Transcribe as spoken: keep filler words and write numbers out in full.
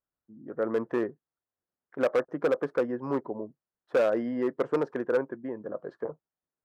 Y realmente la práctica de la pesca ahí es muy común. O sea, ahí hay personas que literalmente viven de la pesca.